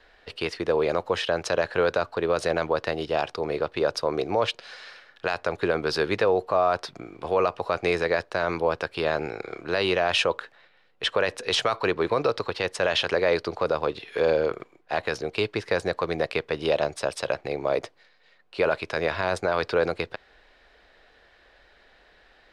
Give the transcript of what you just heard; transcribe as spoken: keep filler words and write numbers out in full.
egy-két videó ilyen okos rendszerekről, de akkoriban azért nem volt ennyi gyártó még a piacon, mint most. Láttam különböző videókat, honlapokat nézegettem, voltak ilyen leírások, és, akkor egy, és már akkoriban úgy gondoltuk, hogy egyszer esetleg eljutunk oda, hogy ö, elkezdünk építkezni, akkor mindenképp egy ilyen rendszert szeretnénk majd kialakítani a háznál, hogy tulajdonképpen